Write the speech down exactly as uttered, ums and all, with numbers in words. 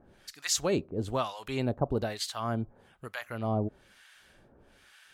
this week as well. It'll be in a couple of days' time. Rebecca and I